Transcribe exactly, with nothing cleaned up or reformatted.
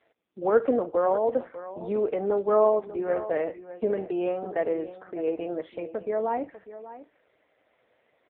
work in the world, you in the world, you as a human being that is creating the shape of your life.